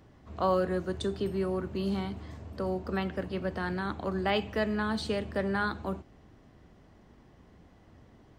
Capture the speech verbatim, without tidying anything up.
और बच्चों की भी और भी हैं, तो कमेंट करके बताना और लाइक करना, शेयर करना और